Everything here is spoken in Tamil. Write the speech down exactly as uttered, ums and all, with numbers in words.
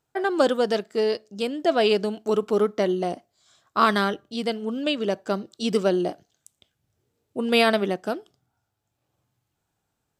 மரணம் வருவதற்கு எந்த வயதும் ஒரு பொருட்டல்ல. ஆனால் இதன் உண்மை விளக்கம் இதுவல்ல. உண்மையான விளக்கம்,